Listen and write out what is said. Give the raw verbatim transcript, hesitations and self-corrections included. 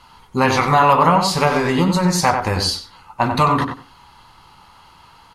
La jornada laboral serà de dilluns a dissabtes, amb torn